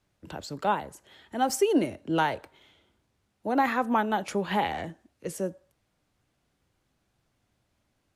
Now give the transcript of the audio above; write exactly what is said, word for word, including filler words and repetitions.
types of guys. And I've seen it. Like, when I have my natural hair, it's a